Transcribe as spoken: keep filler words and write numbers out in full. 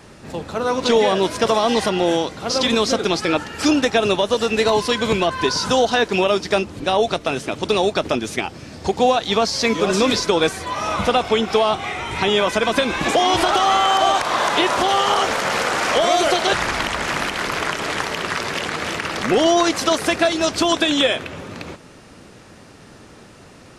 今日あの塚田は安野さんもしきりにおっしゃってましたが、組んでからの技の出が遅い部分もあって指導を早くもらう時間が多かったんですがことが多かったんですが、ここはイワシチェンコにのみ指導です。ただポイントは反映はされません。大外一本大外、もう一度世界の頂点へ。